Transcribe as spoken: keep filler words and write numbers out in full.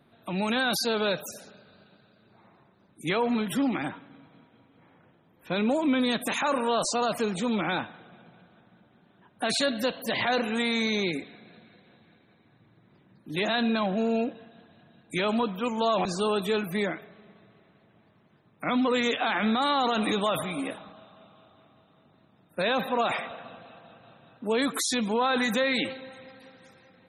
مناسبة يوم الجمعة، فالمؤمن يتحرى صلاة الجمعة أشد التحري، لأنه يمد الله عز وجل في عمره أعمارا إضافية، فيفرح ويكسب والديه